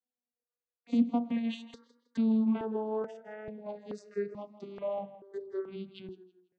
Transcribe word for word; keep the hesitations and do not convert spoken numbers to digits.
He published two memoirs and one history of the law in the region.